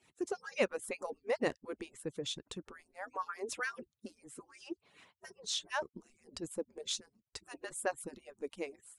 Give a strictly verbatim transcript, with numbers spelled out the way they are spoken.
The delay of a single minute would be sufficient to bring their minds round easily and gently into submission to the necessity of the case.